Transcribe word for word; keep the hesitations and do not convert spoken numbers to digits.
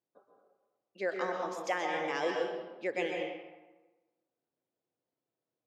you're almost done and now you're going to